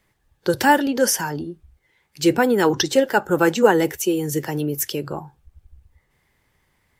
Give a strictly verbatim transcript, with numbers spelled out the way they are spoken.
Dotarli do sali, gdzie pani nauczycielka prowadziła lekcję języka niemieckiego.